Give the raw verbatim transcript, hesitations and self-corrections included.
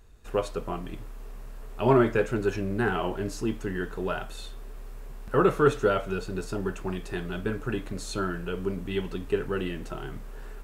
thrust upon me. I want to make that transition now and sleep through your collapse. I wrote a first draft of this in December twenty ten, and I've been pretty concerned I wouldn't be able to get it ready in time.